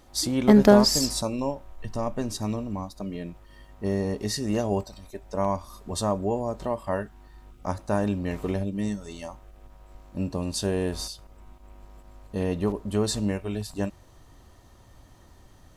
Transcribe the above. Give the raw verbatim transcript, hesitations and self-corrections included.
Sí, lo que estaba Entonces, pensando, estaba pensando nomás también. Eh, ese día vos tenés que trabajar, o sea, vos vas a trabajar hasta el miércoles al mediodía. Entonces, eh, yo, yo ese miércoles ya